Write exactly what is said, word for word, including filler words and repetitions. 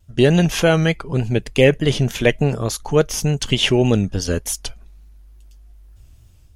Birnenförmig und mit gelblichen Flecken aus kurzen Trichomen besetzt.